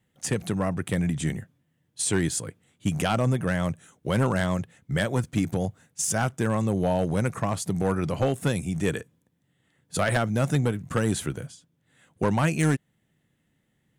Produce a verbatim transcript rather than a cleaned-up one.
tip to Robert Kennedy Junior Seriously. He got on the ground, went around, met with people, sat there on the wall, went across the border, the whole thing. He did it. So I have nothing but praise for this. Where my irritation